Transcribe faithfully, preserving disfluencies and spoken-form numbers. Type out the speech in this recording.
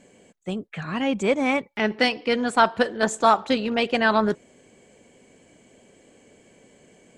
Thank God I didn't. And thank goodness I put a stop to you making out on the